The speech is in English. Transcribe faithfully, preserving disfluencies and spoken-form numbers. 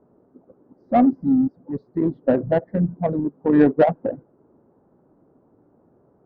Some scenes were staged by veteran Hollywood choreographer.